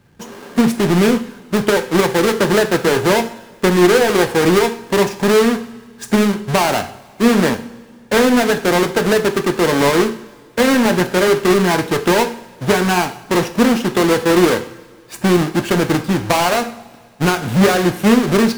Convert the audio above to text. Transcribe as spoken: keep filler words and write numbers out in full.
Τη στιγμή που το λεωφορείο, το βλέπετε εδώ, το μοιραίο λεωφορείο προσκρούει στην μπάρα. Είναι ένα δευτερόλεπτο, βλέπετε και το ρολόι, ένα δευτερόλεπτο είναι αρκετό για να προσκρούσει το λεωφορείο στην υψομετρική μπάρα, να διαλυθεί, βρίσκεται